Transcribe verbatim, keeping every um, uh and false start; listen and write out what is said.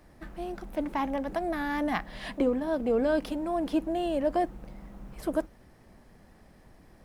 แม่งก็เป็นแฟนกันมาตั้งนานอ่ะเดี๋ยวเลิกเดี๋ยวเลิกคิดนู่นคิดนี่แล้วก็ที่สุดก็